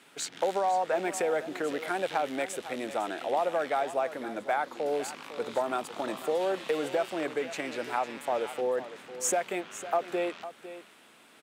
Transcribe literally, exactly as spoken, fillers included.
Overall, the M X A Wrecking Crew, we kind of have mixed opinions on it. A lot of our guys like them in the back holes with the bar mounts pointed forward. It was definitely a big change to have them farther forward. Second update,